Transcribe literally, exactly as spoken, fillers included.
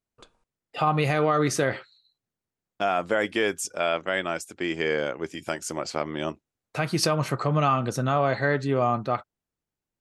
Tommy, how are we, sir? Uh, very good. Uh, very nice to be here with you. Thanks so much for having me on. Thank you so much for coming on, because I know I heard you on Doctor